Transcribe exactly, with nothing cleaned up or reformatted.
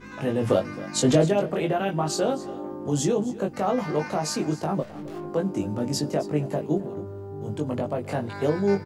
relevan. Sejajar peredaran masa, muzium kekal lokasi utama penting bagi setiap peringkat umur untuk mendapatkan ilmu